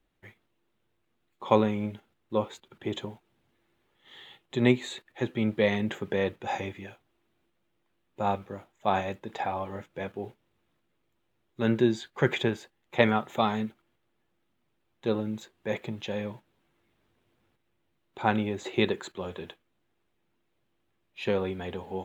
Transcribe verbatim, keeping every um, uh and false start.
Colleen lost a petal. Denise has been banned for bad behaviour. Barbara fired the Tower of Babel. Linda's cricketers came out fine. Dylan's back in jail. Pania's head exploded. Shirley made a whore.